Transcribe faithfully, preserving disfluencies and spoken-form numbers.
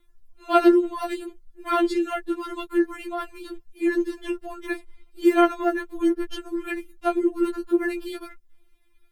மலரும் மாலையும் நாஞ்சி நாட்டு மருமக்கள் வழிவான்மையும் எழுந்தங்கள் போன்ற ஏராளமான புகழ்பெற்ற நூல்களை தமிழ் உலகுக்கு வழங்கியவர்.